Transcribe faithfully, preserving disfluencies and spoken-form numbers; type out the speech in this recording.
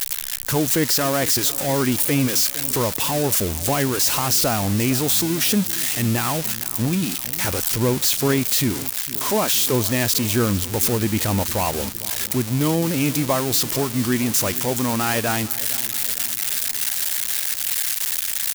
Cofix R X is already famous for a powerful virus-hostile nasal solution, and now we have a throat spray too. Crush those nasty germs before they become a problem. With known antiviral support ingredients like povidone iodine,